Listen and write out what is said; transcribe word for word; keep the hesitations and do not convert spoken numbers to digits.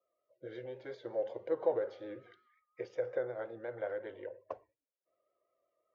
Les unités se montrent peu combatives et certaines rallient même la rébellion.